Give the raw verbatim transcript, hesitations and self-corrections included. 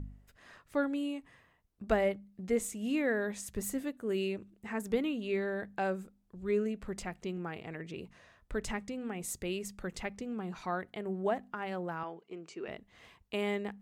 for me. But this year specifically has been a year of really protecting my energy, protecting my space, protecting my heart and what I allow into it. And